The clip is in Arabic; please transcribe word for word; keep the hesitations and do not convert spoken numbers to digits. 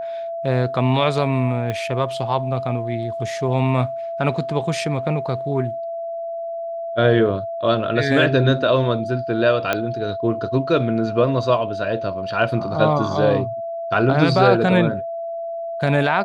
آه، كان معظم الشباب صحابنا كانوا بيخشوا هم. انا كنت بخش مكانه ككول. ايوه، انا انا سمعت ان اه انت اول ما نزلت اللعبه اتعلمت كاكول. كاكول كان بالنسبه لنا صعب ساعتها، فمش عارف انت دخلت اه ازاي. آه. اتعلمته انا ازاي بقى ده كان ال... كمان؟ كان العكس.